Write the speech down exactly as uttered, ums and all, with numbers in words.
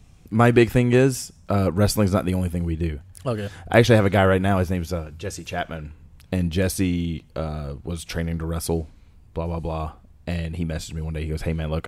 my big thing is uh, wrestling's not the only thing we do. Okay. I actually have a guy right now. His name's uh, Jesse Chapman. And Jesse uh, was training to wrestle, blah, blah, blah. And he messaged me one day. He goes, hey, man, look,